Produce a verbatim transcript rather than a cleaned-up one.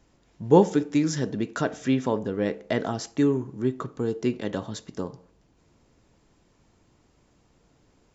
both victims had to be cut free from the wreck and are still recuperating at the hospital